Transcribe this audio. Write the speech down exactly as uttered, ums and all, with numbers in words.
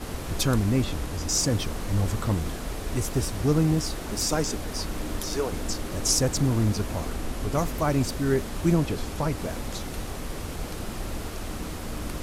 Determination is essential in overcoming them. It's this willingness, decisiveness, and resilience that sets Marines apart. With our fighting spirit, we don't just fight battles.